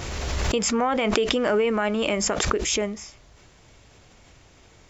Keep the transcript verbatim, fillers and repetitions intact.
It's more than taking away money and subscriptions.